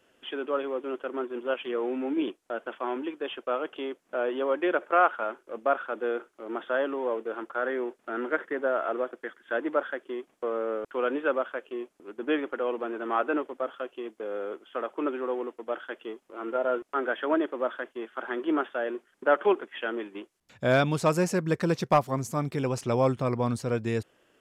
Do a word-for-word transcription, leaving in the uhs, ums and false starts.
چې د دواړو هیوادونو ترمنځ امضا شي یو عمومي تفاهم لیک دی چې په هغه کې یوه ډېره پراخه برخه د مسایلو او د همکاریو نغښتې ده. البته په اقتصادي برخه کې، په ټولنیزه برخه کې، د بېلګې په ډول باندې د معدنو په برخه کې، د سړکونو د جوړولو په برخه کې، همداراز پانګه اچونې په برخه کې، فرهنګي مسایل دا ټول پکې شامل دي. موسی صاحب، لکه چې په افغانستان کې له وسلوالو طالبانو سره د